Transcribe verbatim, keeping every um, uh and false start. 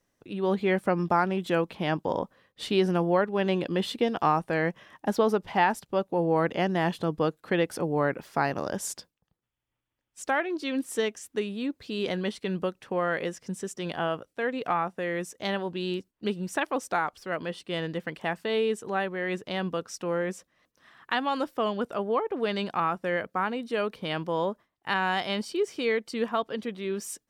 You will hear from Bonnie Jo Campbell. She is an award-winning Michigan author, as well as a past Book Award and National Book Critics Award finalist. Starting June sixth, the U P and Michigan Book Tour is consisting of thirty authors, and it will be making several stops throughout Michigan in different cafes, libraries, and bookstores. I'm on the phone with award-winning author Bonnie Jo Campbell, uh, and she's here to help introduce